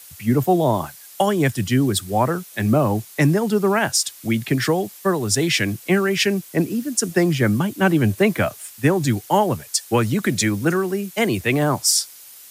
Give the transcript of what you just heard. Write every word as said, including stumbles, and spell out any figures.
beautiful lawn. All you have to do is water and mow, and they'll do the rest. Weed control, fertilization, aeration, and even some things you might not even think of. They'll do all of it, while you could do literally anything else.